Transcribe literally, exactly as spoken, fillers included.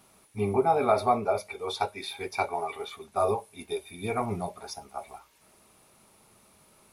Ninguna de las bandas quedó satisfecha con el resultado y decidieron no presentarla.